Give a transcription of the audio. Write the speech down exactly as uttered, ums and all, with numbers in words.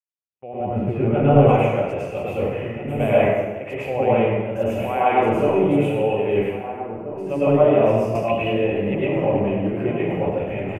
Into another process of searching. In fact, exploring that's why it was so useful if somebody else up here in the room and you could import the payment.